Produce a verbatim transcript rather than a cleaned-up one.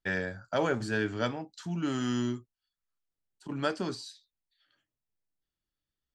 Et- Ah ouais, vous avez vraiment tout le, tout le matos.